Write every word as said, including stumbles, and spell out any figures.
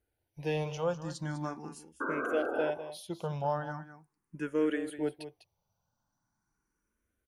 They enjoyed these new levels and thought that Super Mario devotees would